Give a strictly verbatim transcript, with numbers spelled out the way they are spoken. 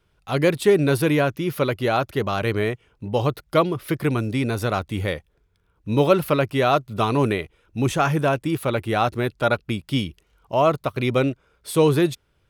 اگرچہ نظریاتی فلکیات کے بارے میں بہت کم فکرمندی نظر آتی ہے، مغل فلکیات دانوں نے مشاہداتی فلکیات میں ترقی کی اور تقریباً سوزج